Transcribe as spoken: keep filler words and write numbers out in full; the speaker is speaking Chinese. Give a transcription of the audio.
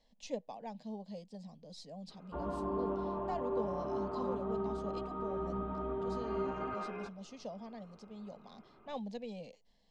确保让客户可以正常的使用产品跟服务。那如果、呃、客户有问到说，诶，如果我们就是有什么什么需求的话，那你们这边有吗？那我们这边也